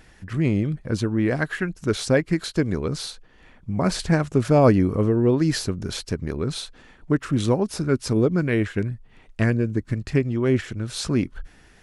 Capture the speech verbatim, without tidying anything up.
Dream, as a reaction to the psychic stimulus, must have the value of a release of the stimulus, which results in its elimination and in the continuation of sleep.